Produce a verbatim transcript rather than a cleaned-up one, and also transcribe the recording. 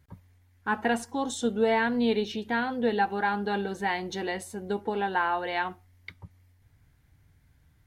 Ha trascorso due anni recitando e lavorando a Los Angeles dopo la laurea.